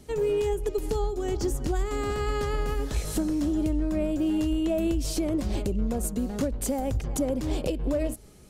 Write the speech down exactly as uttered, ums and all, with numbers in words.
Areas that before were just black from heat and radiation. It must be protected. It wears